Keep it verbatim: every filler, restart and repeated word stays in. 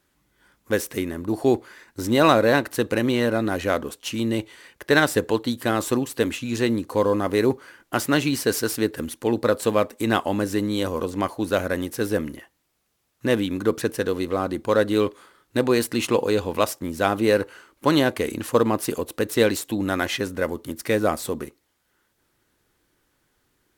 Ve stejném duchu zněla reakce premiéra na žádost Číny, která se potýká s růstem šíření koronaviru a snaží se se světem spolupracovat i na omezení jeho rozmachu za hranice země. Nevím, kdo předsedovi vlády poradil, nebo jestli šlo o jeho vlastní závěr po nějaké informaci od specialistů na naše zdravotnické zásoby.